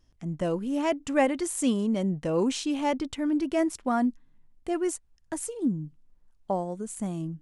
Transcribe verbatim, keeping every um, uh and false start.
And though he had dreaded a scene, and though she had determined against one, there was a scene all the same.